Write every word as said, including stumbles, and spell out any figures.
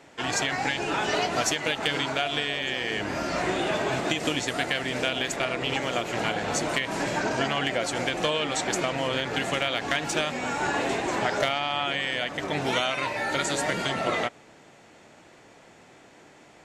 Y siempre, siempre hay que brindarle un título y siempre hay que brindarle estar mínimo en las finales. Así que es una obligación de todos los que estamos dentro y fuera de la cancha. Acá eh, hay que conjugar tres aspectos importantes.